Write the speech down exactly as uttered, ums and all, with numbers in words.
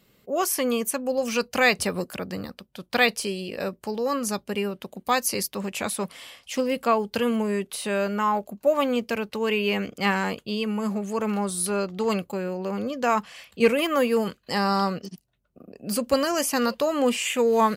осені, і це було вже третє викрадення, тобто третій полон за період окупації. З того часу чоловіка утримують на окупованій території, і ми говоримо з донькою Леоніда Іриною. Зупинилися на тому, що